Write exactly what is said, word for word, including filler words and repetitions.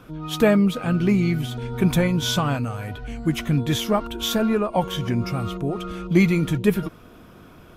Stems and leaves contain cyanide, which can disrupt cellular oxygen transport, leading to difficult